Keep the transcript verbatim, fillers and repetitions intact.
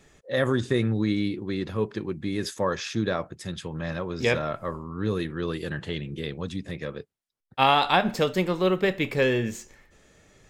everything we we had hoped it would be as far as shootout potential. Man, that was yep. uh, a really, really entertaining game. What did you think of it? Uh, I'm tilting a little bit because